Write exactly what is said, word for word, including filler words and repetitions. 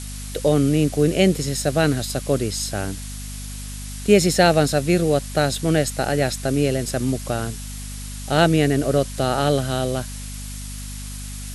on niin kuin entisessä vanhassa kodissaan. Tiesi saavansa virua taas monesta ajasta mielensä mukaan. Aamiainen odottaa alhaalla.